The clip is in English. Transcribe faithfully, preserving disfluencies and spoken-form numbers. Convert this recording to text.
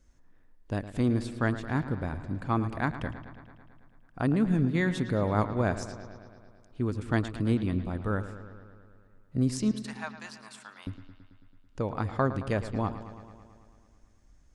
That famous French acrobat and comic actor. I knew him years ago out west. He was a French-Canadian by birth, and he seems to have business for me, though I hardly guess what.